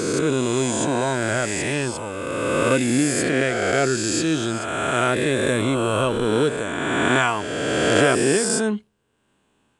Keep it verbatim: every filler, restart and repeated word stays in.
long having hands, but he needs to make better decisions. I think that he will help him with that. Now, Jeff Nixon,